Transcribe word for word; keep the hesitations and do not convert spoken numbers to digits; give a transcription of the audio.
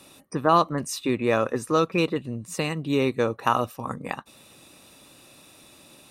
Development Studio is located in San Diego, California.